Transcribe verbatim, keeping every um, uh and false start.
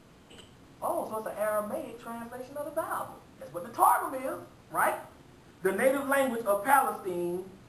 Oh, so it's an Aramaic translation of the Bible. That's what the Targum is, right? The native language of Palestine